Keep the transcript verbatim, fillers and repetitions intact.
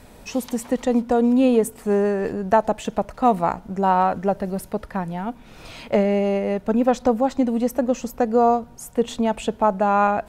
szósty styczeń to nie jest data przypadkowa dla, dla tego spotkania, ponieważ to właśnie dwudziestego szóstego stycznia przypada